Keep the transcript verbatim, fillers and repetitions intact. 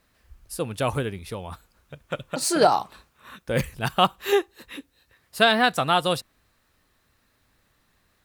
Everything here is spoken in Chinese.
是我们教会的领袖吗？是啊、哦，对，然后虽然他长大之后